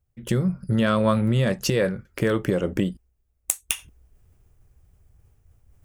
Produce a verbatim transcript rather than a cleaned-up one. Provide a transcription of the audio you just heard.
Cu nyang wang mia acel kelo pyera abic.